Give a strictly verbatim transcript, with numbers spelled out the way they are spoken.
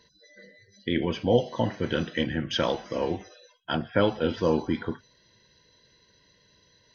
He was more confident in himself, though, and felt as though he could